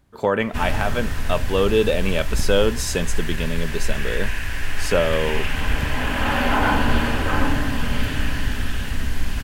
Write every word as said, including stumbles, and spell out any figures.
recording, I haven't uploaded any episodes since the beginning of December. So